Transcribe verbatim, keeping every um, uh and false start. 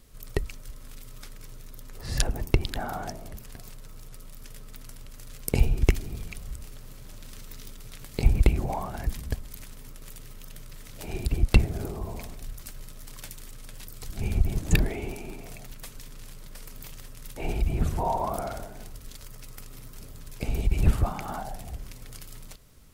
seventy-nine, eighty, eighty-one, eighty-two, eighty-three, eighty-four, eighty-five,